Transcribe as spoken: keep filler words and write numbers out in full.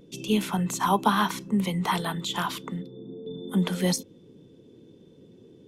ich dir von zauberhaften Winterlandschaften und du wirst